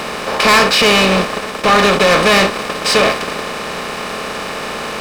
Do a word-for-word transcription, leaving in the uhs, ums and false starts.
catching part of the event. So